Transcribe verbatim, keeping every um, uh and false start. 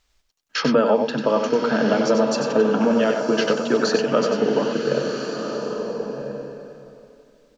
Schon bei Raumtemperatur kann ein langsamer Zerfall in Ammoniak, Kohlenstoffdioxid und Wasser beobachtet werden.